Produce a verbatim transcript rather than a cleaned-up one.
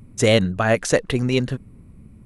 its end by accepting the inter